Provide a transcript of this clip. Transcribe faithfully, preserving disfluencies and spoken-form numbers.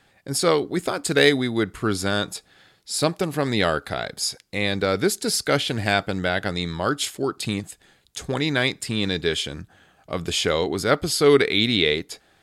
And so we thought today we would present something from the archives. And uh, this discussion happened back on the March fourteenth, twenty nineteen edition of the show. It was episode eighty-eight.